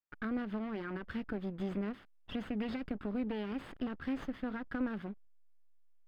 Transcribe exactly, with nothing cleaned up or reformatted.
un avant et un après covid dix-neuf, je sais déjà que pour U B S, la presse se fera comme avant.